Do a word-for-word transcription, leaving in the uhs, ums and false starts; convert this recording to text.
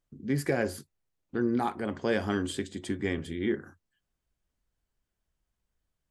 these guys, they're not going to play one hundred sixty-two games a year.